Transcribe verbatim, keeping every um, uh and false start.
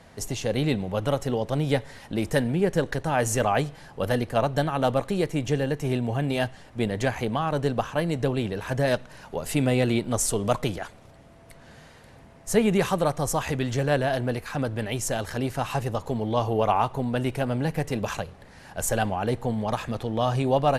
استشاري للمبادرة الوطنية لتنمية القطاع الزراعي، وذلك ردا على برقية جلالته المهنئة بنجاح معرض البحرين الدولي للحدائق. وفيما يلي نص البرقية: سيدي حضرة صاحب الجلالة الملك حمد بن عيسى الخليفة حفظكم الله ورعاكم ملك مملكة البحرين، السلام عليكم ورحمة الله وبركاته.